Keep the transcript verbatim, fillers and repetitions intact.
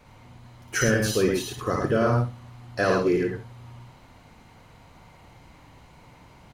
translates to crocodile, alligator.